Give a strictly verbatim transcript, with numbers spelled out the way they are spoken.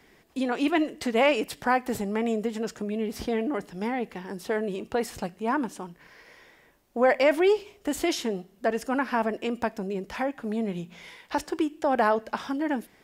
You know, even today, it's practiced in many indigenous communities here in North America, and certainly in places like the Amazon, where every decision that is going to have an impact on the entire community has to be thought out one hundred